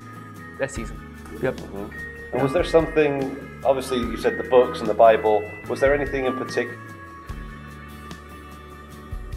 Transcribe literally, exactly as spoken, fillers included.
that season. Yep. Mm-hmm. And was there something, obviously you said the books and the Bible, was there anything in particular